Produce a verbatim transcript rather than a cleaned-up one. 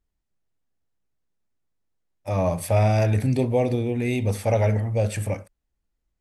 اه، فالاتنين دول برضو دول ايه بتفرج عليهم، بحب بقى تشوف رأيك.